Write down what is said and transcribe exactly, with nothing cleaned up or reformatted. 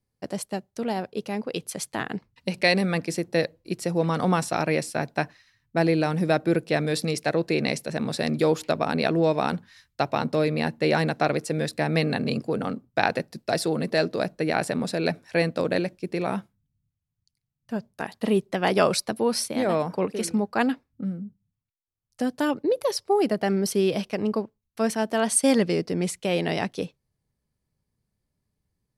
Tästä tulee ikään kuin itsestään. Ehkä enemmänkin sitten itse huomaan omassa arjessa, että välillä on hyvä pyrkiä myös niistä rutiineista semmoiseen joustavaan ja luovaan tapaan toimia, että ei aina tarvitse myöskään mennä niin kuin on päätetty tai suunniteltu, että jää semmoiselle rentoudellekin tilaa. Totta, että riittävä joustavuus siellä Joo, kulkisi kyllä. mukana. Mm. Tota, mitäs muita tämmöisiä ehkä niin kuin voisi ajatella selviytymiskeinojakin